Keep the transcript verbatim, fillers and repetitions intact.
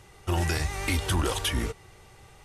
Et tous leurs tubes.